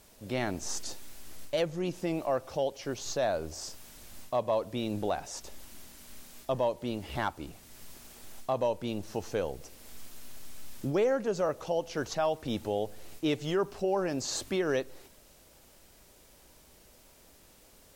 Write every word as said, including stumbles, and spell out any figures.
against everything our culture says about being blessed, about being happy, about being fulfilled. Where does our culture tell people, if you're poor in spirit,